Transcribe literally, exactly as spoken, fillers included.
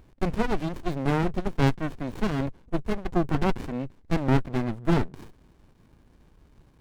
Intelligence is known to the factors concerned with technical production and marketing of goods.